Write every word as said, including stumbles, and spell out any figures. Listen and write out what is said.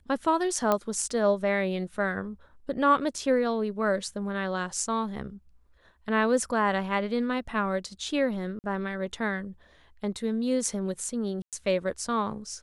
My father's health was still very infirm, but not materially worse than when I last saw him, and I was glad I had it in my power to cheer him by my return, and to amuse him with singing his favorite songs.